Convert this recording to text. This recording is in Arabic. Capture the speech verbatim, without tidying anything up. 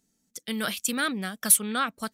إنه اهتمامنا كصناع